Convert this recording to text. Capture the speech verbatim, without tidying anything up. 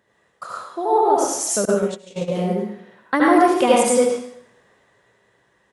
"Of course," spoke Rich again. "I might have guessed it.